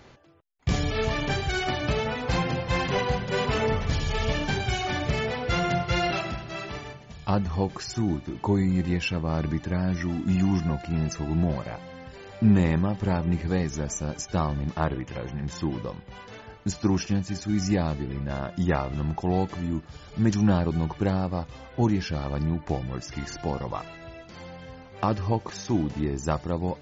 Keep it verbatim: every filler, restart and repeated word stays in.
Ad hoc sud koji rješava arbitražu Južnokineskog mora nema pravnih veza sa stalnim arbitražnim sudom. Stručnjaci su izjavili na javnom kolokviju međunarodnog prava o rješavanju pomorskih sporova. Ad hoc sud je zapravo